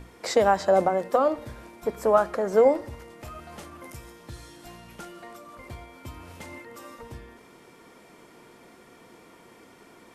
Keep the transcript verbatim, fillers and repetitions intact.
קשירה של הבריטון בצורה כזו.